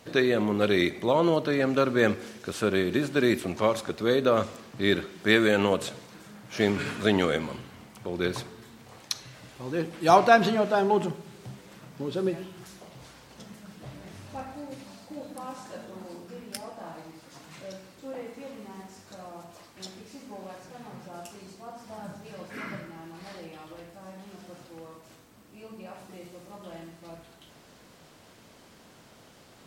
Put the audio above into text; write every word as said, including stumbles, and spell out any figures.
un arī plānotajiem darbiem, kas arī ir izdarīts un pārskatu veidā ir pievienots šim ziņojumam. Paldies. Paldies. Jautājums ziņotājiem, lūdzu. Lūdzu, Emīļa. Par kūru pārskatu divi jautājumi. Tur ir pieminēts, ka tiks izbūvēts kanalizācijas Vecdārzas ielas modernējumā Nerijā, vai tā ir runa par to ilgi apspriesto problēmu par